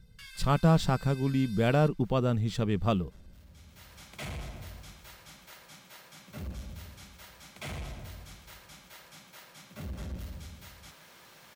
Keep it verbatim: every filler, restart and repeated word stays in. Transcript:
ছাঁটা শাখাগুলি বেড়ার উপাদান হিসাবে ভাল।